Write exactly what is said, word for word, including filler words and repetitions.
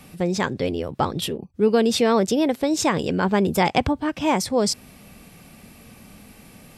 分享对你有帮助。如果你喜欢我今天的分享，也麻烦你在 Apple Podcast 或是